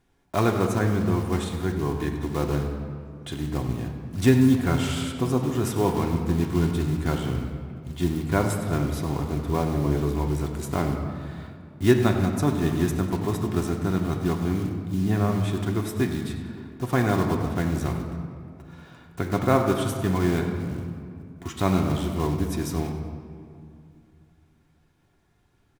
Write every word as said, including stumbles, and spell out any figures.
Ale wracajmy do właściwego obiektu badań, czyli do mnie. Dziennikarz to za duże słowo, nigdy nie byłem dziennikarzem. Dziennikarstwem są ewentualnie moje rozmowy z artystami. Jednak na co dzień jestem po prostu prezenterem radiowym i nie mam się czego wstydzić. To fajna robota, fajny zawód. Tak naprawdę wszystkie moje puszczane na żywo audycje są